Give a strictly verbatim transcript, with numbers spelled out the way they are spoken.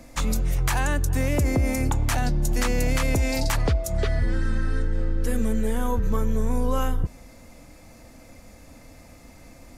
a ti, a ti. Ти мене обманула.